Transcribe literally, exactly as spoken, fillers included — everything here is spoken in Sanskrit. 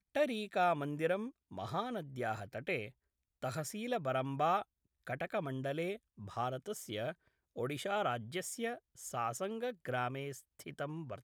अट्टरीकामन्दिरम् महानद्याः तटे, तहसीलबरम्बा, कटकमण्डले, भारतस्य ओडिशाराज्यस्य सासङ्गग्रामे स्थितं वर्तते।